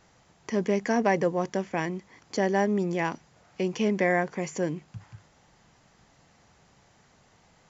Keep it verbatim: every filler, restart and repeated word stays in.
Tribeca by the Waterfront, Jalan Minyak and Canberra Crescent